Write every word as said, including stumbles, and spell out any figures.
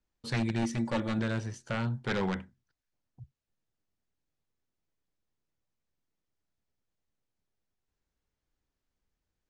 sé en gris en cuál banderas está, pero bueno.